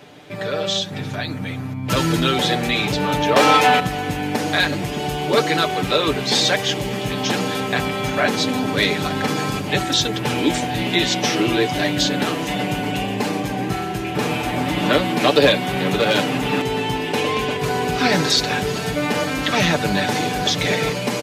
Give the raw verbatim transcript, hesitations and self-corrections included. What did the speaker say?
Because it defanged me, helping those in need's my job, and working up a load of sexual tension and prancing away like a magnificent goof is truly thanks enough. No, not the hair, never the hair. I understand. I have a nephew who's gay.